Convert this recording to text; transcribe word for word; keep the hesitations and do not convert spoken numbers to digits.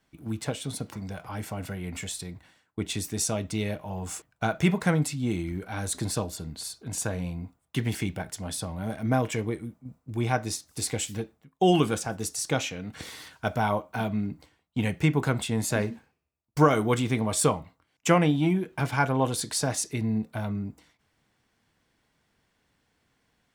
we touched on something that I find very interesting, which is this idea of uh, people coming to you as consultants and saying, give me feedback to my song. And Meldra, we, we had this discussion, that all of us had this discussion about, um, you know, people come to you and say, bro, what do you think of my song? Johnny, you have had a lot of success in... Um,